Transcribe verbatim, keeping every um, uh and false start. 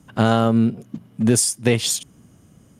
Um, this they